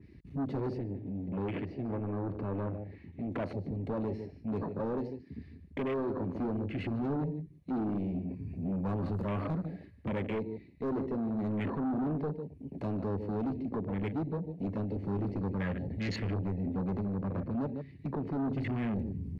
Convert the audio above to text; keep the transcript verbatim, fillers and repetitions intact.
Muchas veces, lo dije siempre, no me gusta hablar en casos puntuales de jugadores. Creo y confío muchísimo en él y vamos a trabajar para que él esté en el mejor momento, tanto futbolístico para el equipo y tanto futbolístico para él. Eso es lo que, lo que tengo para responder y confío muchísimo en él.